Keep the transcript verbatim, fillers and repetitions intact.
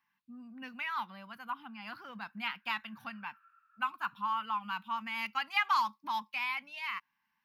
อืม นึกไม่ออกเลยว่าจะต้องทำไง ก็คือแบบเนี่ย แกเป็นคนแบบ นอกจากพ่อ รองมาพ่อแม่ ก็เนี่ยบอก บอกแกเนี่ย